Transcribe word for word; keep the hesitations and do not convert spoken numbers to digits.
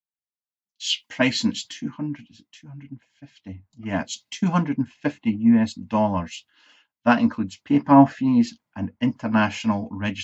It's pricing, it's two hundred, is it two hundred fifty? Yeah, it's two hundred fifty U S dollars. That includes PayPal fees and international registration.